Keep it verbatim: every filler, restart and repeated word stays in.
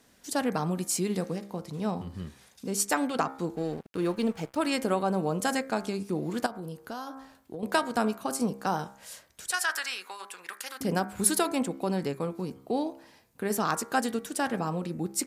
투자를 마무리 지으려고 했거든요. 음흠. 근데 시장도 나쁘고 또 여기는 배터리에 들어가는 원자재 가격이 오르다 보니까 원가 부담이 커지니까 투자자들이 이거 좀 이렇게 해도 되나 보수적인 조건을 내걸고 있고 그래서 아직까지도 투자를 마무리 못 짓고